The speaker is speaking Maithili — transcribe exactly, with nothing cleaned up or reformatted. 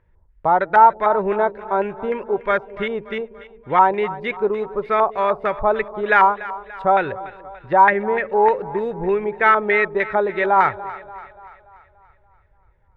पर्दा पर हुनक अंतिम उपस्थिति वाणिज्यिक रूपसँ असफल किला छल, जाहिमे ओ दू भूमिका मे देखल गेलाह।